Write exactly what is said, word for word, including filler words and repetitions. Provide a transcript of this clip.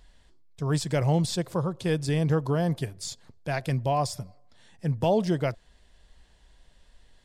Teresa got homesick for her kids and her grandkids back in Boston. And Bulger got